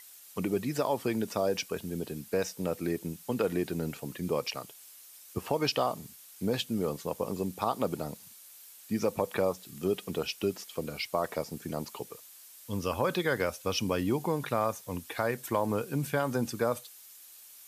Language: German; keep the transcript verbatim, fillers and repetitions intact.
Und über diese aufregende Zeit sprechen wir mit den besten Athleten und Athletinnen vom Team Deutschland. Bevor wir starten, möchten wir uns noch bei unserem Partner bedanken. Dieser Podcast wird unterstützt von der Sparkassen-Finanzgruppe. Unser heutiger Gast war schon bei Joko und Klaas und Kai Pflaume im Fernsehen zu Gast.